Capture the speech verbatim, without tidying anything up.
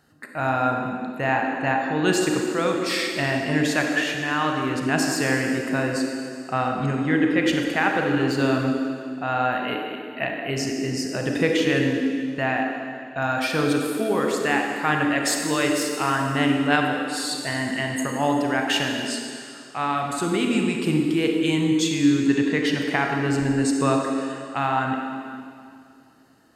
um, that that holistic approach and intersectionality is necessary because um, you know your depiction of capitalism uh, is is a depiction that uh, shows a force that kind of exploits on many levels and and from all directions. Um, so maybe we can get into the depiction of capitalism in this book. Um,